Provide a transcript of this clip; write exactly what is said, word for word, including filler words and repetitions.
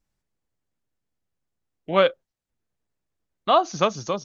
Ouais. Non, c'est ça, c'est ça.